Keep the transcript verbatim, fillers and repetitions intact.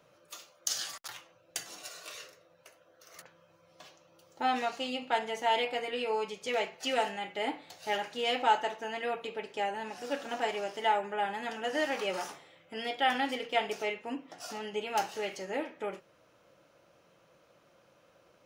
അപ്പോൾ നമുക്ക് ഈ പഞ്ചസാരയൊക്കെ അതിൽ യോജിച്ച് വറ്റി വന്നിട്ട് ഇളക്കിയ പാത്രത്തിൽ നിന്ന് ഒട്ടിപ്പിടിക്കാതെ നമുക്ക് കിട്ടുന്ന പരുവത്തിലാവുമ്പോഴാണ് നമ്മളത് റെഡിയാവുക. എന്നിട്ടാണ് ഇതിലേക്ക് അണ്ടിപ്പരിപ്പും മുന്തിരിയും വറുത്ത് വെച്ചത് ഇട്ട് കൊടുക്കുക.